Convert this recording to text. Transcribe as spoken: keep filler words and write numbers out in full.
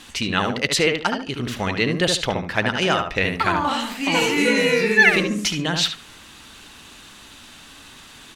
Tina und erzählt all ihren Freundinnen, dass Tom keine Eier abpellen kann. Oh, wie süß. Finden Tinas